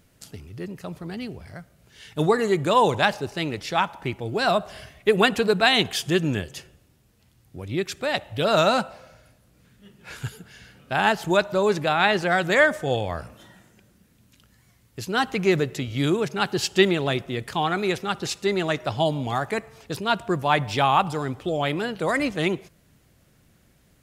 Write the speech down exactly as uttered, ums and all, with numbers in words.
Nothing. It didn't come from anywhere. And where did it go? That's the thing that shocked people. Well, it went to the banks, didn't it? What do you expect? Duh. That's what those guys are there for. It's not to give it to you. It's not to stimulate the economy. It's not to stimulate the home market. It's not to provide jobs or employment or anything.